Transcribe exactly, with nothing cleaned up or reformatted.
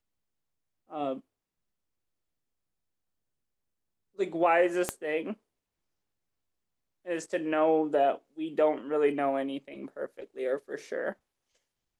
Um, the wisest thing is to know that we don't really know anything perfectly or for sure.